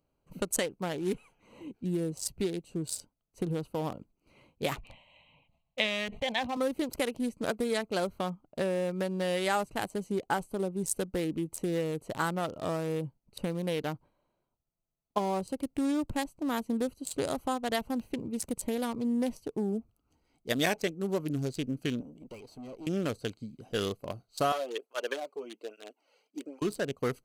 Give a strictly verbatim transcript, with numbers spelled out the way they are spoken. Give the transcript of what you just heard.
fortalt mig i, i uh, spiritus tilhørsforhold. Ja. Øh, den er kommet i Filmskattekisten, og det er jeg glad for. Øh, men øh, jeg er også klar til at sige Hasta la vista baby til, til Arnold og øh, Terminator. Og så kan du jo passe, Martin, løfte sløret for, hvad det er for en film, vi skal tale om i næste uge. Jamen, jeg har tænkt, nu hvor vi nu har set en film i dag, som jeg ingen nostalgi havde for, så øh, var det værd at gå i den, øh, i den modsatte grøft